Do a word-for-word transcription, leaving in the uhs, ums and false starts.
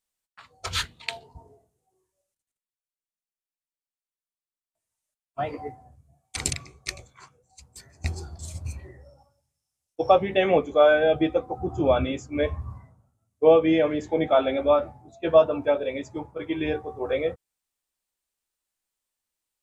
तो काफी टाइम हो चुका है, अभी तक तो कुछ हुआ नहीं इसमें, तो अभी हम इसको निकाल लेंगे बाहर। उसके बाद हम क्या करेंगे, इसके ऊपर की लेयर को तोड़ेंगे।